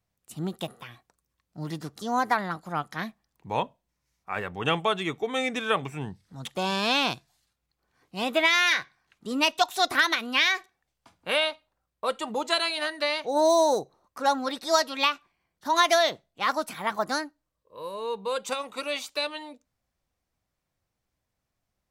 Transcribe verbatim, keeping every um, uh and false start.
재밌겠다. 우리도 끼워달라 그럴까? 뭐? 아야 모냥 빠지게 꼬맹이들이랑 무슨. 어때? 얘들아, 니네 쪽수 다 맞냐? 에? 어, 좀 모자라긴 한데. 오, 그럼 우리 끼워줄래? 형아들 야구 잘하거든. 어, 뭐 전 그러시다면.